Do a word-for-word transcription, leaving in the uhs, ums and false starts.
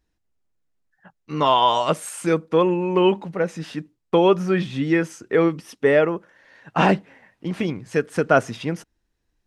Nossa, eu tô louco pra assistir todos os dias. Eu espero. Ai, enfim, você tá assistindo?